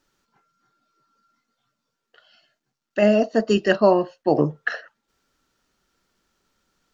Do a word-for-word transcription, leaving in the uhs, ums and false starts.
Beth ydy dy hoff bwnc?